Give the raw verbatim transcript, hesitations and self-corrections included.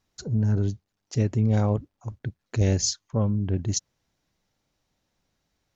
another jetting out of the gas from the distance.